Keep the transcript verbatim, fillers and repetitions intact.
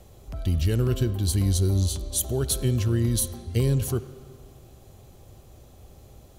degenerative diseases, sports injuries, and for